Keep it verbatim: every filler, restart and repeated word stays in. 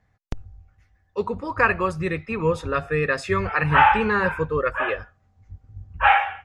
Ocupó cargos directivos la Federación Argentina de Fotografía.